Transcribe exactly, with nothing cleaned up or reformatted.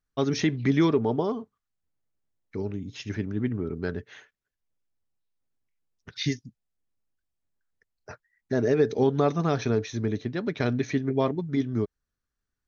Az bir şey biliyorum ama ya onun ikinci filmini bilmiyorum. Yani çiz, yani evet onlardan aşinayım çizmeli kedi ama kendi filmi var mı bilmiyorum.